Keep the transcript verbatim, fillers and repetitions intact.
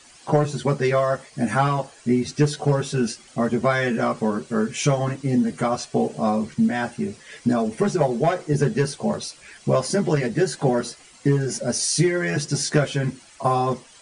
courses, what they are, and how these discourses are divided up or, or shown in the Gospel of Matthew. Now, first of all, what is a discourse? Well, simply a discourse is a serious discussion of